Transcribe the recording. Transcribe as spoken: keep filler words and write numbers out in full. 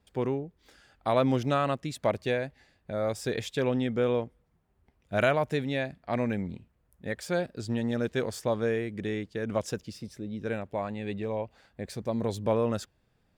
sporu, ale možná na té Spartě si ještě loni byl relativně anonymní. Jak se změnily ty oslavy, kdy tě dvacet tisíc lidí tady na pláně vidělo, jak se tam rozbalil neskutečný